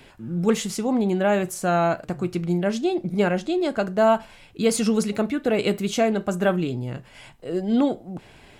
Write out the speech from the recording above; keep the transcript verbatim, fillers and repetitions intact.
Больше всего мне не нравится такой тип день рождения, дня рождения, когда я сижу возле компьютера и отвечаю на поздравления. Ну,